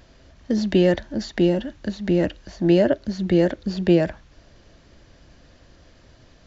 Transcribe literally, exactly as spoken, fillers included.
сбер сбер сбер сбер сбер сбер